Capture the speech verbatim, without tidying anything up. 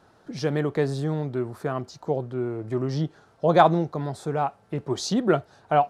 jamais l'occasion de vous faire un petit cours de biologie, regardons comment cela est possible. Alors,